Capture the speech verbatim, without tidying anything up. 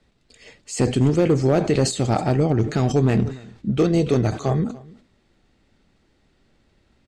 Cette nouvelle voie délaissera alors le camp romain d'Onedonacum.